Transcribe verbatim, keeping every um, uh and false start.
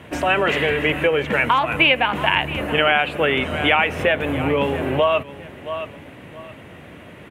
Slammers are going to be Philly's Grand Slam. I'll see about that. You know, Ashley, the I seven will love